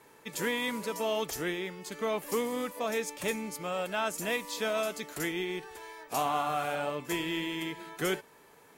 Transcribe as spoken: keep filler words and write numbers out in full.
He dreamed a bold dream to grow food for his kinsmen as nature decreed. I'll be good